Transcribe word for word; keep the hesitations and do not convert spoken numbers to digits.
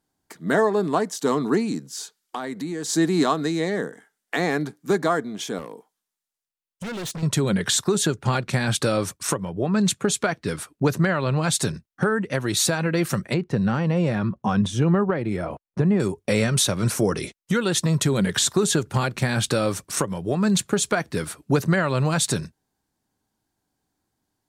Marilyn Lightstone reads Idea City on the Air and The Garden Show. You're listening to an exclusive podcast of From a Woman's Perspective with Marilyn Weston, heard every Saturday from eight to nine a.m. on Zoomer Radio, the new A M seven forty. You're listening to an exclusive podcast of From a Woman's Perspective with Marilyn Weston.